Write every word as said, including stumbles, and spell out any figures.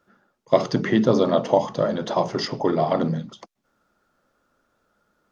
brachte Peter seiner Tochter eine Tafel Schokolade mit.